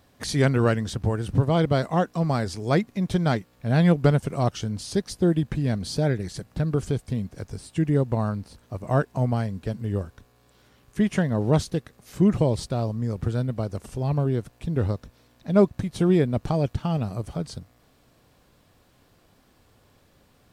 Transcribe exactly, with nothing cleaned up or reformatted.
Taxi underwriting support is provided by Art Omai's Light Into Night, an annual benefit auction, six thirty p.m. Saturday, September fifteenth at the Studio Barns of Art Omai in Ghent, New York. Featuring a rustic food hall-style meal presented by the Flummery of Kinderhook and Oak Pizzeria Napolitana of Hudson.